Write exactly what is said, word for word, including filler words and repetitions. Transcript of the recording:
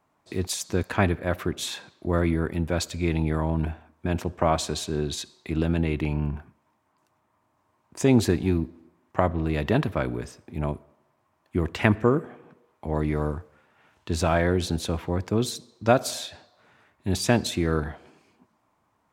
It's the kind of efforts where you're investigating your own mental processes, eliminating things that you probably identify with, you know, your temper or your desires and so forth. Those, that's, in a sense, your